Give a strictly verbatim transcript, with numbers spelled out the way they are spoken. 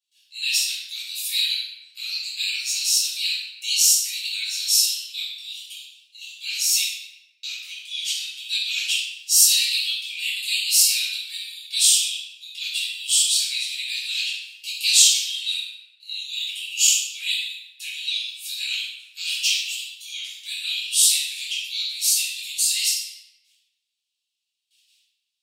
Nesta quarta-feira, a liberalização e a descriminalização do aborto no Brasil. A proposta do debate segue uma polêmica iniciada pelo P SOL, o Partido Socialismo e Liberdade, que questiona, no âmbito do Supremo Tribunal Federal, artigos do Código Penal cento e vinte e quatro e cento e vinte e seis,